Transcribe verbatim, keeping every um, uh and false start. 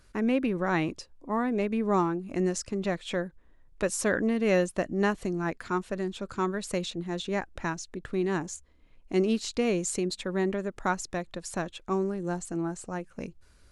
I may be right, or I may be wrong in this conjecture, but certain it is that nothing like confidential conversation has yet passed between us, and each day seems to render the prospect of such only less and less likely.